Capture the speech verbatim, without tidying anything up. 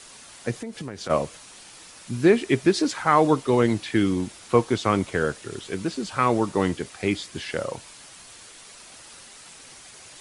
I think to myself, this if this is how we're going to focus on characters, if this is how we're going to pace the show,